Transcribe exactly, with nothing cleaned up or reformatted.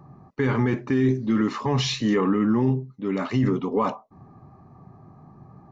permettait de le franchir le long de la rive droite.